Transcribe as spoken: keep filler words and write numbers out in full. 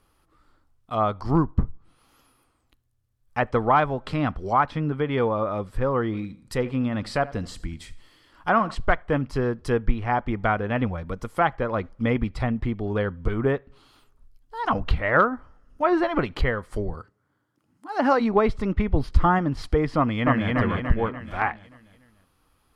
uh, group at the rival camp watching the video of, of Hillary taking an acceptance speech. I don't expect them to, to be happy about it anyway, but the fact that like maybe ten people there booed it, I don't care. What does anybody care for? Why the hell are you wasting people's time and space on the internet, on the internet to report internet, that? Internet, internet.